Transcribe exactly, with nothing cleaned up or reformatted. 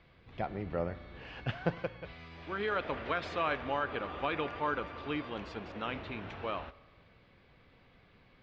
Got me, brother. We're here at the West Side Market, a vital part of Cleveland since nineteen twelve.